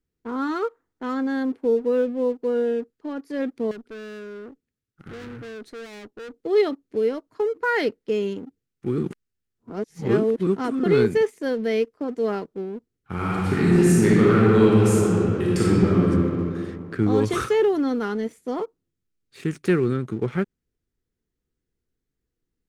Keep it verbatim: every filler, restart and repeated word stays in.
나? 나는 보글보글, 퍼즐버블 이런 걸 좋아하고 뿌요뿌요 컴파일 게임. 뭐요? 아, 세우. 뭐, 아, 프린세스 메이커도 하고. 아, 프린세스 메이커 하는 거 봤어. 유튜브가. 그거 어, 실제로는 안 했어? 실제로는 그거 할